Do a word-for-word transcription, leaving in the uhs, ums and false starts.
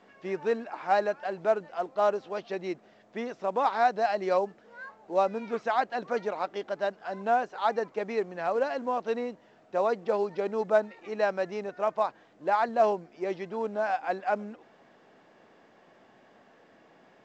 في ظل حالة البرد القارس والشديد. في صباح هذا اليوم ومنذ ساعات الفجر حقيقة الناس عدد كبير من هؤلاء المواطنين توجهوا جنوبا إلى مدينة رفح لعلهم يجدون الأمن